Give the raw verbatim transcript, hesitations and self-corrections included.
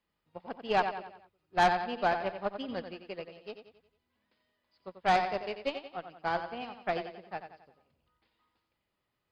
बहुत ही आप लाजमी बात है, बहुत ही मजे के लगेंगे। इसको फ्राई कर लेते हैं और निकालते हैं और फ्राई के साथ इसको